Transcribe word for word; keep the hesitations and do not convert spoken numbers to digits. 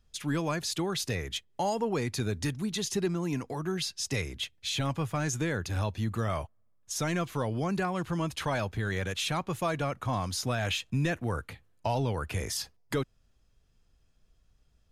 real-life store stage, all the way to the did we just hit a million orders stage. Shopify's there to help you grow. Sign up for a one dollar per month trial period at shopify.com slash network, all lowercase. Go.